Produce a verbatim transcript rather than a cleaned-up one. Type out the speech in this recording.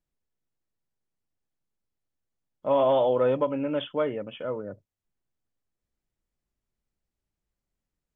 اه اه قريبة مننا شوية مش قوي يعني.